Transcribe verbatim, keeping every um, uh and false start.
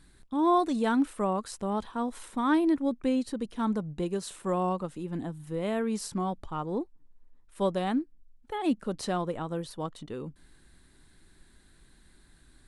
All the young frogs thought how fine it would be to become the biggest frog of even a very small puddle, for then they could tell the others what to do.